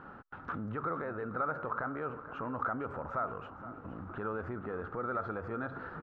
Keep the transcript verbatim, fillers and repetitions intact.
Yo creo que de entrada estos cambios son unos cambios forzados. Quiero decir que después de las elecciones